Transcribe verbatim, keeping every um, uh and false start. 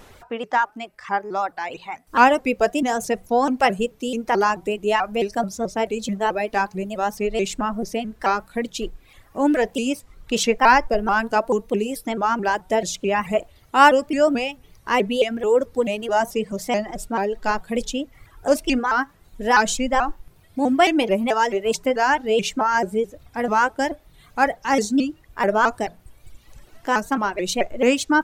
पीड़िता अपने घर लौट आई है। आरोपी पति ने उसे फोन पर ही तीन तलाक दे दिया। वेलकम सोसाइटी जिंदाबाई टाकली निवासी रेशमा हुसैन काखड़ची उम्र तीस की शिकायत पर मानकापुर पुलिस ने मामला दर्ज किया है। आरोपियों में आईबीएम रोड पुणे निवासी हुसैन इस्माइल काखड़ची, उसकी मां राशिदा, मुंबई में रहने वाले रिश्तेदार रेशमा अजीज अडवाकर और अजनी अडवाकर का समावेश है। रेशमा